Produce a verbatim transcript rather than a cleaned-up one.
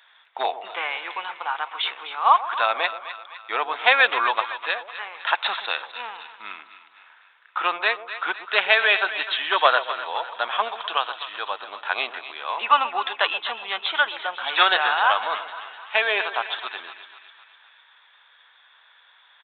꼭. 네, 요건 한번 알아보시고요. 그 다음에 여러분 해외 놀러 갔을 때 네. 다쳤어요. 음. 음. 그런데 그때 해외에서 이제 진료받았던 거, 그 다음에 한국 들어와서 진료받은 건 당연히 되고요. 이거는 모두 다 이천구 년 칠월 이전 가입자. 이전에 된 사람은 해외에서 다쳐도 됩니다.